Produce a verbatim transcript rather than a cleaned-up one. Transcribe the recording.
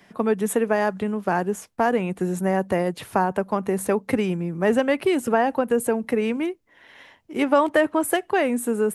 Como eu disse, ele vai abrindo vários parênteses, né? Até de fato acontecer o crime. Mas é meio que isso, vai acontecer um crime e vão ter consequências,